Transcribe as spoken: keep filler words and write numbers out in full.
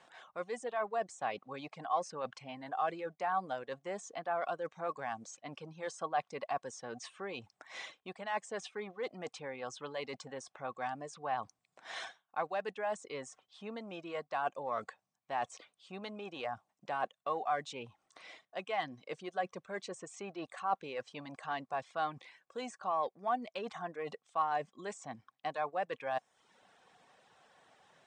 or visit our website where you can also obtain an audio download of this and our other programs and can hear selected episodes free. You can access free written materials related to this program as well. Our web address is human media dot org. That's human media dot org. Again, if you'd like to purchase a C D copy of Humankind by phone, please call one eight hundred five LISTEN and our web address